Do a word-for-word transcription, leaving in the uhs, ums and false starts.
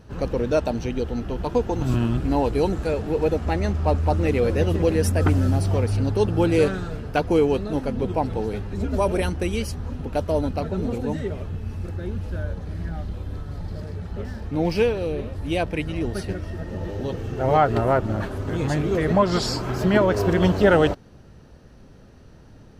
который, да, там же идет он такой конус, mm-hmm. ну, вот, и он в этот момент подныривает. Этот более стабильный на скорости, но тот более такой вот, ну, как бы памповый. Два варианта есть, покатал на таком, на другом. Но уже я определился. Вот. Да ладно, ладно. Не, ты можешь смело экспериментировать.